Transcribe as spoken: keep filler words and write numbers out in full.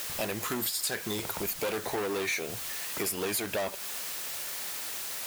An improved technique with better correlation is laser dot